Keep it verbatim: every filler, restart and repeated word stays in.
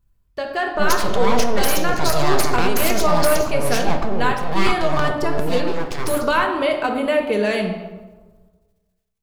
तकर बाद ओ करीना कपूर आ विवेक ओबरॉय के संग नाटकीय रोमांचक फिल्म कुर्बान में अभिनय केलनि।